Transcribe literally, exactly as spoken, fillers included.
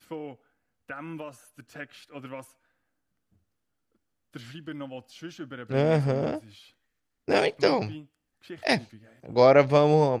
von dem, was der Text oder was der Schreiber noch sonst über eine Bibel ist. Não, então. É. Agora vamos